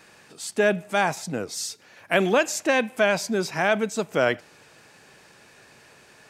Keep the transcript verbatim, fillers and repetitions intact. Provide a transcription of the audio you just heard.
steadfastness. And let steadfastness have its effect